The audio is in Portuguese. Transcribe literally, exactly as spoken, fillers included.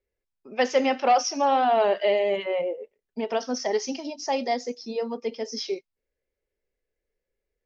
Vai ser a minha próxima. É... Minha próxima série. Assim que a gente sair dessa aqui, eu vou ter que assistir.